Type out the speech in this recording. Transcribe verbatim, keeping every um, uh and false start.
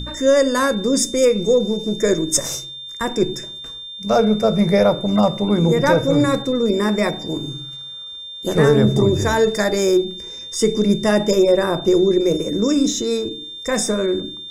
Că l-a dus pe Gogu cu căruța. Atât. L-a ajutat fiindcă era cumnatul lui. Nu era cumnatul lui, n-avea cum. Era într-un hal care securitatea era pe urmele lui și ca să-l